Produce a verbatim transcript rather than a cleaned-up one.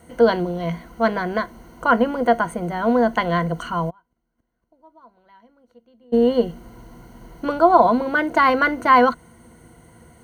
เตือนมึงไงวันนั้นอะก่อนที่มึงจะตัดสินใจว่ามึงจะแต่งงานกับเขาอะกูก็บอกมึงแล้วให้มึงคิดดีๆมึงก็บอกว่ามึงมั่นใจมั่นใจว่า